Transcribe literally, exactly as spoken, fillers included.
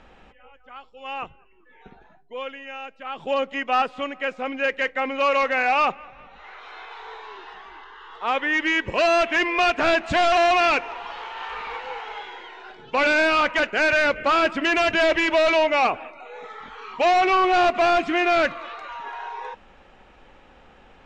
चाकुआ गोलियां चाकुओं की बात सुन के समझे कि कमजोर हो गया। अभी भी बहुत हिम्मत है, छेड़ो मत। बड़े आके ठहरे, पांच मिनट अभी बोलूंगा बोलूंगा पांच मिनट।